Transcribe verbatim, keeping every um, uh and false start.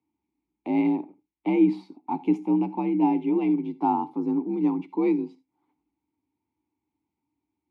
É, é isso, a questão da qualidade. Eu lembro de estar fazendo um milhão de coisas